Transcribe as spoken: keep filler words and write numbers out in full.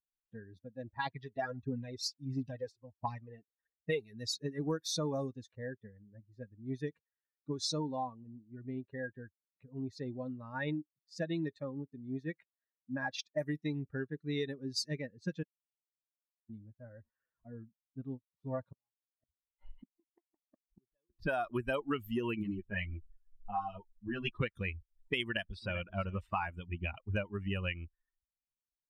but then package it down into a nice, easy, digestible five-minute thing. And this it, it works so well with this character. And like you said, the music goes so long, and your main character can only say one line. Setting the tone with the music matched everything perfectly, and it was again it's such a with our our little Flora. without, uh, without revealing anything, uh, really quickly, favorite episode out of the five that we got, without revealing